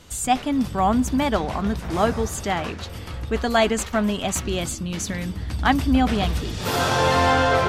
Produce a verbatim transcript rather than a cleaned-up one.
second bronze medal on the global stage. With the latest from the S B S Newsroom, I'm Camille Bianchi.